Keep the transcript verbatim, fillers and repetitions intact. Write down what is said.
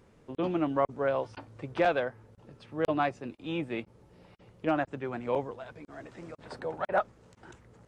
aluminum rub rails together, it's real nice and easy. You don't have to do any overlapping or anything. You'll just go right up